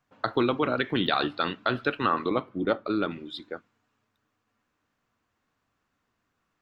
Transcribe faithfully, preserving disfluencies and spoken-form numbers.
a collaborare con gli Altan, alternando la cura alla musica.